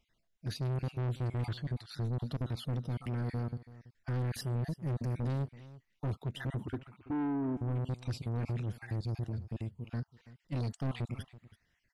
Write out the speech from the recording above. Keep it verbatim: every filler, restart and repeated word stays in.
Así imagino que viaje, entonces no tuve la suerte de verla a ver al cine, entendí o escuché muy bonitas y buenas referencias de la película, el actor incluso.